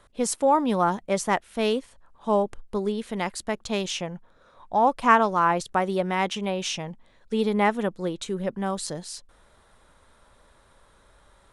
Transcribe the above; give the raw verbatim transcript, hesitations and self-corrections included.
His formula is that faith, hope, belief, and expectation, all catalyzed by the imagination, lead inevitably to hypnosis.